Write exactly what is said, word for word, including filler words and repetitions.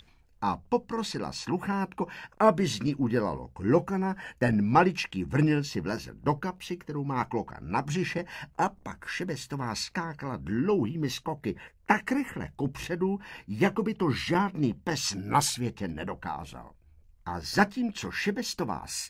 a poprosila sluchátko, aby z ní udělalo klokana. Ten maličký vrnil si vlezl do kapsy, kterou má klokan na břiše, a pak Šebestová skákala dlouhými skoky tak rychle kupředu, jako by to žádný pes na světě nedokázal. A zatímco Šebestová